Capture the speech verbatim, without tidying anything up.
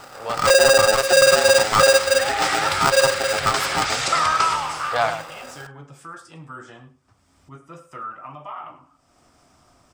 Yeah. Answer with the first inversion with the third on the bottom.